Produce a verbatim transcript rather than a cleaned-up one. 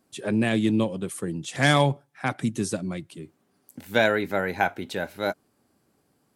and now you're not at the Fringe. How happy does that make you? Very, very happy, Jeff. Uh,